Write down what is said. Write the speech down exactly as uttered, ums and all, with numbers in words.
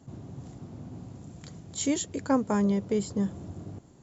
чиж и компания песня